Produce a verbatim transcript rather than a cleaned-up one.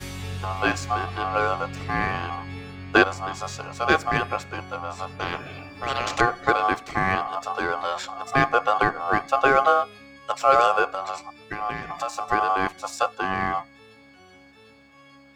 They spend a lot of time that is necessary, so that's being perspective as a thing. They're repetitive time until they're in this. It's not that they're until they're in it. That's why that just really just repetitive to set the